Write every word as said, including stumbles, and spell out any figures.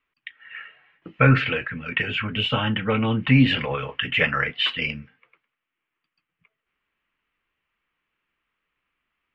Both locomotives were designed to run on diesel oil to generate steam.